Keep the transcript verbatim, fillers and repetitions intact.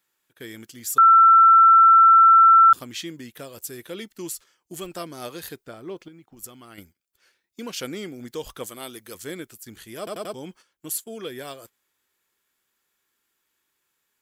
קיימת לישראל חמישים בעיקר עצי אקליפטוס ובנתה מערכת תעלות לניקוז המים. עם השנים ומתוך כוונה לגוון את הצמחייה במקום נוספו ליער